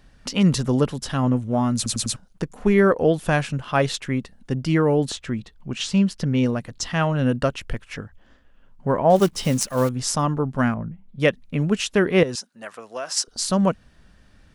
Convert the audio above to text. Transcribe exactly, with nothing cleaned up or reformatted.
into the little town of Wandsworth, the queer, old-fashioned high street, the dear old street, which seems to me like a town in a Dutch picture, where all the tints are of a somber brown, yet in which there is, nevertheless, so much